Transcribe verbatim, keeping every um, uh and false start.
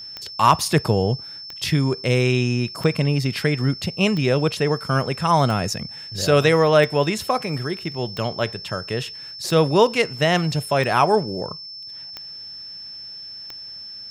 obstacle to a quick and easy trade route to India, which they were currently colonizing. Yeah. So they were like, well, these fucking Greek people don't like the Turkish, so we'll get them to fight our war.